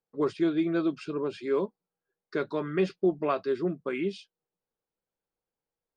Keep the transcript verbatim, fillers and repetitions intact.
qüestió digna d'observació que com més poblat és un país,